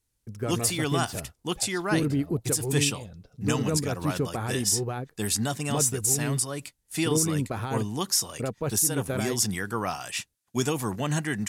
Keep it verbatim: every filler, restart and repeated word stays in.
Look to your left. Look to your right. It's official. No one's got a ride like this. There's nothing else that sounds like, feels like, or looks like the set of wheels in your garage. With over one hundred